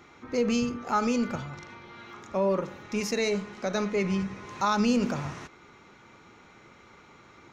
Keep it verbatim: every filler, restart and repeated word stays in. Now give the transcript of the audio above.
पे भी आमीन कहा और तीसरे कदम पे भी आमीन कहा।